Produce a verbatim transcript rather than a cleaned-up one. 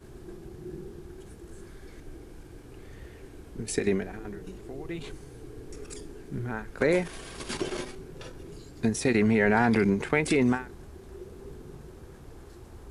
We've set him at one hundred forty. Mark there. And set him here at one hundred twenty and mark